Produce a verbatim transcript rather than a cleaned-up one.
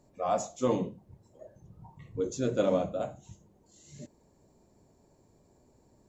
రాష్ట్రం వచ్చిన తర్వాత